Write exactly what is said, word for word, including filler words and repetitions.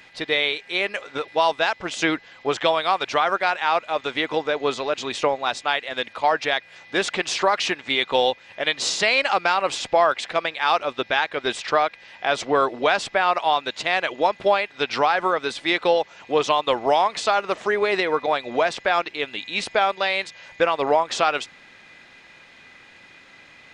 today in the, while that pursuit was going on. The driver got out of the vehicle that was allegedly stolen last night and then carjacked this construction vehicle. An insane amount of sparks coming out of the back of this truck as we're westbound on the ten. At one point, the driver of this vehicle was on the wrong side of the freeway. They were going westbound in the eastbound lanes, been on the wrong side of